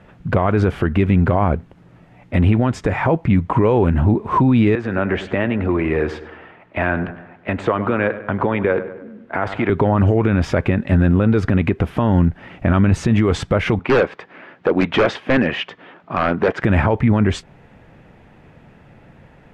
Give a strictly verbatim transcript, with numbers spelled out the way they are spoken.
God is a forgiving God, and he wants to help you grow in who, who he is and understanding who he is. And and so I'm going to I'm going to ask you to go on hold in a second, and then Linda's going to get the phone, and I'm going to send you a special gift that we just finished uh, that's going to help you understand.